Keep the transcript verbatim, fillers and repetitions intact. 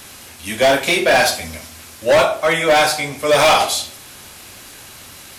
You got to keep asking them, what are you asking for the house?